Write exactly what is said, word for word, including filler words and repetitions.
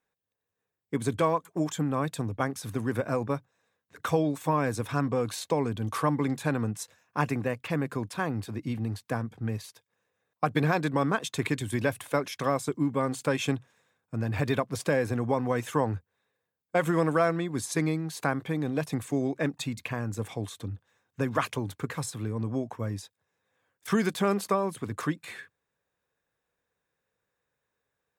It was a dark autumn night on the banks of the River Elbe, the coal fires of Hamburg's stolid and crumbling tenements adding their chemical tang to the evening's damp mist. I'd been handed my match ticket as we left Feldstrasse U-Bahn station and then headed up the stairs in a one-way throng. Everyone around me was singing, stamping and letting fall emptied cans of Holsten. They rattled percussively on the walkways. Through the turnstiles with a creak,